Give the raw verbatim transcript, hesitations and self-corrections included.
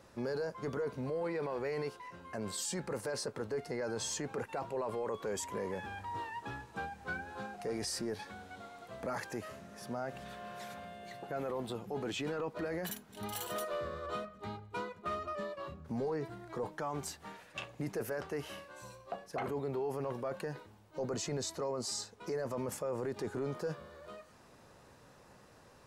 Midden, gebruik mooie maar weinig en super verse producten en je gaat een super capo lavoro thuis krijgen. Kijk eens hier, prachtig smaak. We gaan er onze aubergine erop leggen. Mooi, krokant, niet te vettig. Ze hebben het ook in de oven nog bakken. Aubergine is trouwens een van mijn favoriete groenten.